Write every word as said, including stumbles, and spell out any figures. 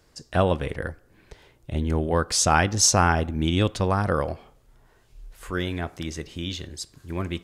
elevator, and you'll work side to side, medial to lateral, freeing up these adhesions. You want to be